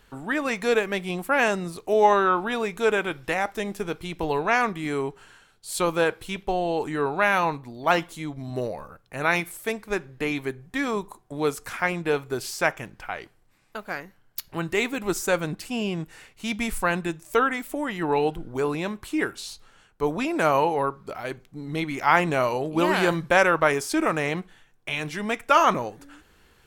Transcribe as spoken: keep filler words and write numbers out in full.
really good at making friends or really good at adapting to the people around you so that people you're around like you more. And I think that David Duke was kind of the second type. Okay. When David was seventeen, he befriended thirty-four-year-old William Pierce. But we know, or I maybe I know, yeah. William better by his pseudonym, Andrew McDonald.